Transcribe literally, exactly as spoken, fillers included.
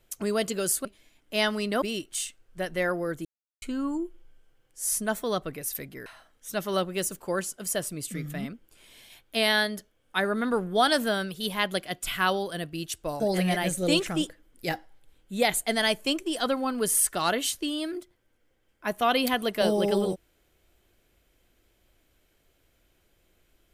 we went to go swim, and we know at the beach that there were the two Snuffleupagus figures. Snuffleupagus, of course, of Sesame Street mm-hmm. fame. And I remember one of them, he had like a towel and a beach ball. Holding and then it in I his think little trunk. The, yep. Yes. And then I think the other one was Scottish themed. I thought he had like a oh. like a little